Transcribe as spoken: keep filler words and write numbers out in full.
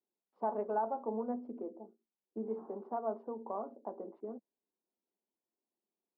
S'arreglava com una xiqueta i dispensava al seu cos atencions.